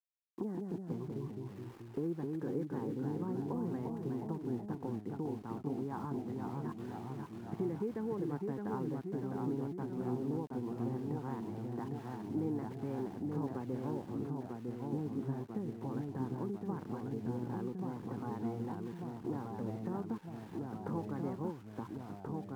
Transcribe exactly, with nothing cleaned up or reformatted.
Eivätkö epäilyni vain olleetkin totuutta kohti suuntautuvia antenneja? Sillä siitä huolimatta, että Albertino on minun takiani luopunut Merderäänestä mennäkseen Trocadéroon, neiti Vinteuil puolestaan oli varmasti vierailut Merderääneillä ja toisaalta Trocadérosta